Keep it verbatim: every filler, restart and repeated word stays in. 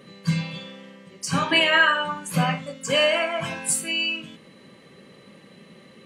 You told me I was like the Dead Sea.